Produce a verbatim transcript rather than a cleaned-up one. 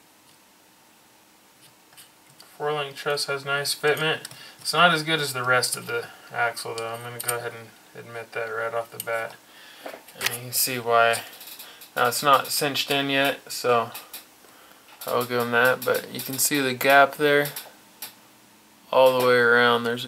Four-link truss has nice fitment. It's not as good as the rest of the axle though. I'm going to go ahead and admit that right off the bat. And you can see why. Now it's not cinched in yet, so I'll give them that. But you can see the gap there all the way around. There's